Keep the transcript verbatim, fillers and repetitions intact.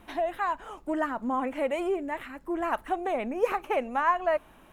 ใช่ค่ะกุหลาบมอญเคยได้ยินนะคะกุหลาบเขมรนี่อยากเห็นมากเลย